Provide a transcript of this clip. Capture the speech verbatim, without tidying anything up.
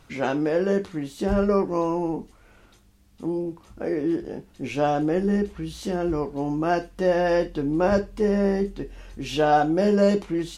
jamais les Prussiens l'auront. Jamais les Prussiens l'auront, ma tête, ma tête, jamais les Prussiens.